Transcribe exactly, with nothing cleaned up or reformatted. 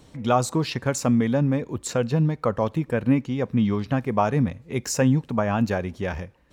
Glasgow शिखर सम्मेलन में उत्सर्जन में कटौती करने की अपनी योजना के बारे में एक संयुक्त बयान जारी किया है।